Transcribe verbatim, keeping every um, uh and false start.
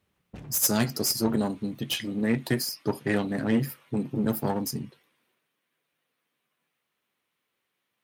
Es zeigt, dass die sogenannten Digital Natives doch eher naiv und unerfahren sind.